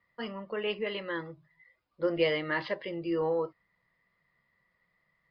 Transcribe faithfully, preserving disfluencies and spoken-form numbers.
en un colegio alemán, donde además aprendió